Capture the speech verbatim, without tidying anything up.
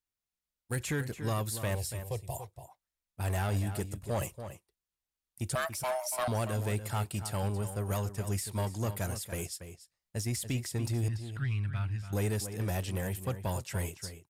Richard, Richard loves, loves fantasy, fantasy football. football. By now, By you now get you the point. point. He talks in somewhat of a cocky tone with a relatively smug look on his face as he speaks into his screen about his latest imaginary football traits.